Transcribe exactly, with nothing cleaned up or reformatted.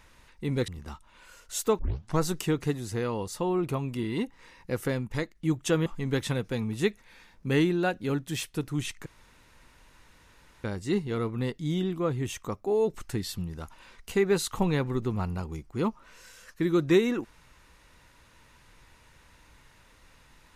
임백입니다. 수도 높아서 기억해 주세요. 서울 경기 에프엠 백육 점 일 임백션의 백뮤직 매일 낮 열두 시부터 두 시까지 여러분의 일과 휴식과 꼭 붙어 있습니다. 케이비에스 콩 앱으로도 만나고 있고요. 그리고 내일